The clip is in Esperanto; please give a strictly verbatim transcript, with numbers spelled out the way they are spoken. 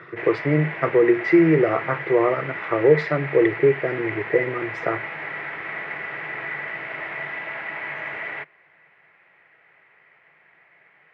postin abolici la aktualan ĥaosan politikan militeman staton.